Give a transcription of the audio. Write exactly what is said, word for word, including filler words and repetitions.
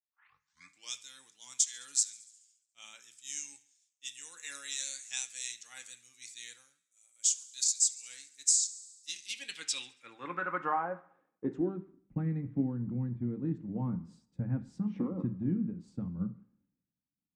People out there with lawn chairs, and uh, if you in your area have a drive-in movie theater uh, a short distance away, it's even if it's a, a little bit of a drive, it's worth planning for and going to at least once to have something sure. to do this summer.